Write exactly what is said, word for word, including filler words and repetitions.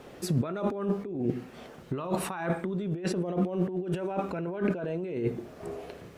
इस one upon two log five to the base one upon two को जब आप कन्वर्ट करेंगे